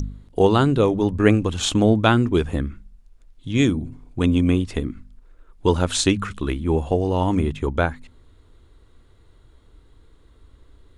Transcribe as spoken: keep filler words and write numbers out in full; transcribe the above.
Orlando will bring but a small band with him. You, when you meet him, will have secretly your whole army at your back.